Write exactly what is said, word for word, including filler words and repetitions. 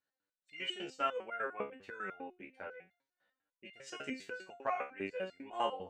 Fusion is not aware of what material we'll be cutting. You can set these physical properties as you model